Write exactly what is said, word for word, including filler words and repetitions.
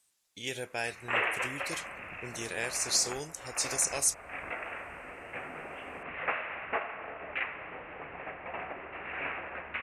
Ihre beiden Brüder und ihr erster Sohn hatte das Asperger.